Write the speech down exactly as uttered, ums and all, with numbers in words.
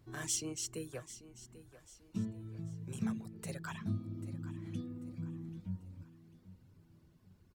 安心していいよ、見守ってるから。